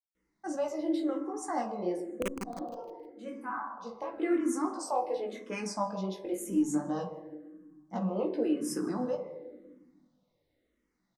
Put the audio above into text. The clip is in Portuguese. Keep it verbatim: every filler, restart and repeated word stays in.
Às vezes a gente não consegue mesmo, por conta de estar de tá priorizando só o que a gente quer e só o que a gente precisa, né? É muito isso, viu?